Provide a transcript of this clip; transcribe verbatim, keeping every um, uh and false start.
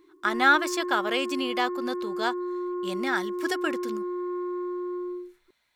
അനാവശ്യ കവറേജിന് ഈടാക്കുന്ന തുക എന്നെ അത്ഭുതപ്പെടുത്തുന്നു.